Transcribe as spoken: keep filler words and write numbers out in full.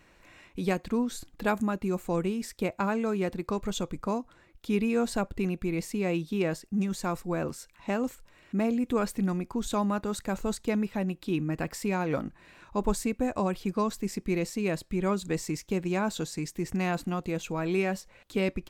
Γιατρούς, τραυματιοφορείς και άλλο ιατρικό προσωπικό, κυρίως από την Υπηρεσία Υγείας New South Wales Health, μέλη του αστυνομικού σώματος καθώς και μηχανικοί, μεταξύ άλλων. Όπως είπε ο αρχηγός της Υπηρεσίας Πυρόσβεσης και Διάσωσης της Νέας Νότιας Ουαλίας και επικεφαλής